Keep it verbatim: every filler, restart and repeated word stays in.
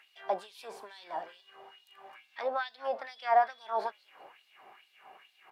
अजीब सी स्माइल आ रही है। अरे वो आदमी इतना कह रहा था भरोसा